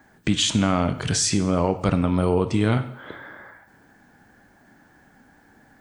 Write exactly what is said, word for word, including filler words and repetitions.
епична, красива оперна мелодия.